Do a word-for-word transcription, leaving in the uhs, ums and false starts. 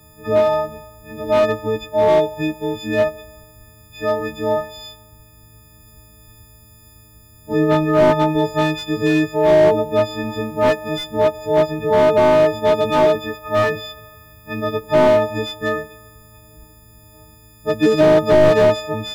God, about which all peoples yet shall rejoice. We render our humble thanks to Thee for all the blessings and brightness brought forth into our lives by the knowledge of Christ and by the power of His Spirit. But do Thou guard us from